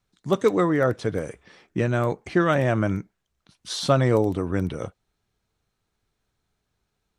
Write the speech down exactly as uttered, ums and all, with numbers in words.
Look at where we are today. You know, here I am in sunny old Orinda.